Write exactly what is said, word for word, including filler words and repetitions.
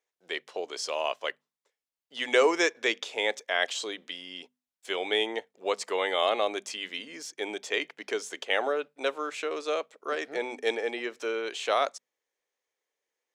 they pull this off. Like, you know that they can't actually be filming what's going on on the T Vs in the take because the camera never shows up, right, mm-hmm. in, in any of the shots.